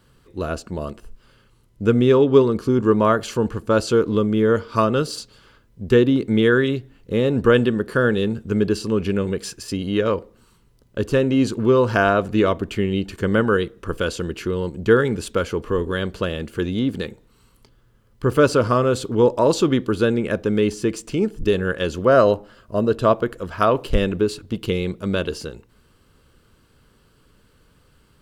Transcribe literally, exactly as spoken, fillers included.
last month. The meal will include remarks from Professor Lemire Hannes, Dedi Meiri, and Brendan McKernan, the Medicinal Genomics C E O. Attendees will have the opportunity to commemorate Professor Mechoulam during the special program planned for the evening. Professor Hannes will also be presenting at the May sixteenth dinner as well on the topic of how cannabis became a medicine.